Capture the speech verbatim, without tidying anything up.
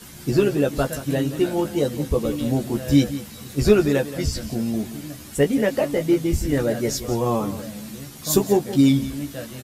Ils ont la particularité monter à groupe à mon côté. Ils ont la piste Congo. C'est-à-dire, dans la D D C, dans la diaspora, ce qu'on